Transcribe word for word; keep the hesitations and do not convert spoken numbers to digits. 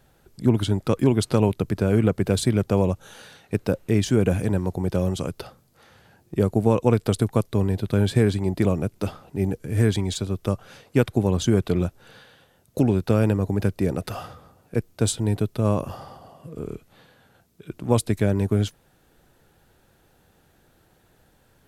Julkisen, julkista taloutta pitää ylläpitää sillä tavalla, että ei syödä enemmän kuin mitä ansaitaan. Ja kun valitettavasti kun katsoo niin tota, Helsingin tilannetta, niin Helsingissä tota, jatkuvalla syötöllä kulutetaan enemmän kuin mitä tienataan. Että tässä niin tota, vastikään niin kuin